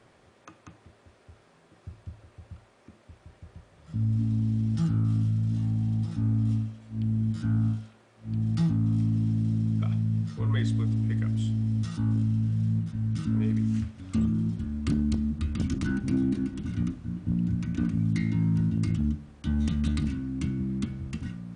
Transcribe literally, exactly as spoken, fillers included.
One way to split the pickups. Maybe.